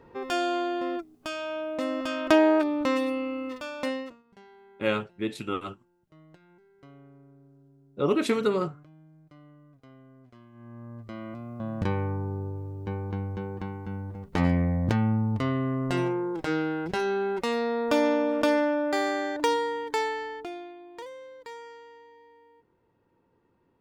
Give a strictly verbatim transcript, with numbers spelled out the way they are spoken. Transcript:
É, Vietnã. Eu nunca tive muita.